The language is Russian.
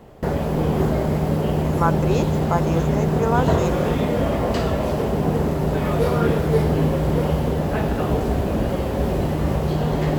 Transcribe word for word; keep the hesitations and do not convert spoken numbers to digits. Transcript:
Смотреть полезные приложения.